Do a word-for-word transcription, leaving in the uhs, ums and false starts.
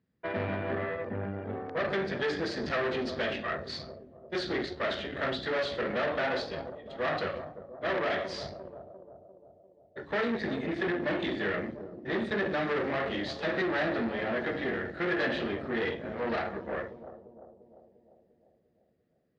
Welcome to Business Intelligence Benchmarks. This week's question comes to us from Mel Banniston in Toronto. Mel writes, according to the infinite monkey theorem, an infinite number of monkeys typing randomly on a computer could eventually create an OLAP report.